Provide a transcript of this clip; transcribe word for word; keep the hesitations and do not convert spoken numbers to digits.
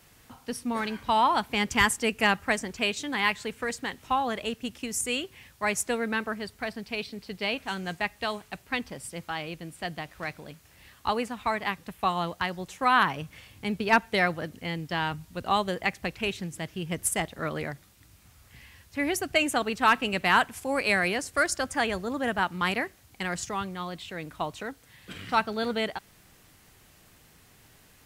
This morning, Paul, a fantastic uh, presentation. I actually first met Paul at A P Q C, where I still remember his presentation to date on the Bechdel Apprentice, if I even said that correctly. Always a hard act to follow. I will try and be up there with, and, uh, with all the expectations that he had set earlier. So here's the things I'll be talking about, four areas. First, I'll tell you a little bit about MITRE and our strong knowledge sharing culture. Talk a little bit